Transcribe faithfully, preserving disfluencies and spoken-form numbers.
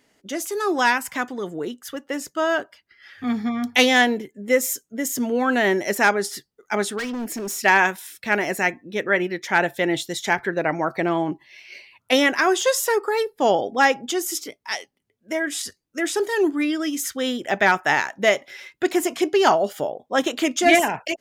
just in the last couple of weeks with this book. Mm-hmm. And this this morning, as I was I was reading some stuff, kind of as I get ready to try to finish this chapter that I'm working on, and I was just so grateful. Like, just I, there's there's something really sweet about that. That because it could be awful, like it could just yeah. it